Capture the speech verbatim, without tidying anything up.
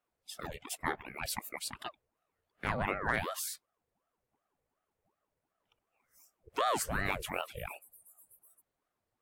So they just probably listen for a second. I want to race. These lads right here.